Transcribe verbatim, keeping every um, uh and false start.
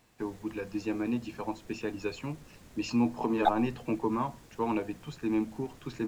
Et au bout de la deuxième année, différentes spécialisations. Mais sinon, première année, tronc commun, tu vois, on avait tous les mêmes cours, tous les